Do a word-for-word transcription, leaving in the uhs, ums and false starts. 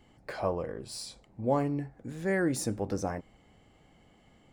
Colors. One very simple design.